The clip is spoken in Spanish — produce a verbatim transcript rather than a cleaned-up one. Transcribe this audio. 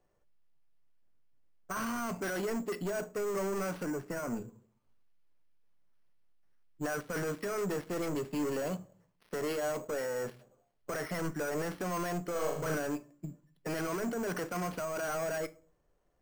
Ah, pero ya, ya tengo una solución. La solución de ser invisible sería, pues, por ejemplo, en este momento, bueno, en, en el momento en el que estamos ahora, ahora hay